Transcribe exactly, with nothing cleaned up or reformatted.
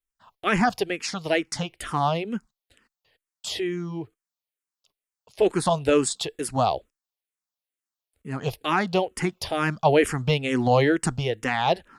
I have to make sure that I take time to focus on those two as well. You know, if I don't take time away from being a lawyer to be a dad,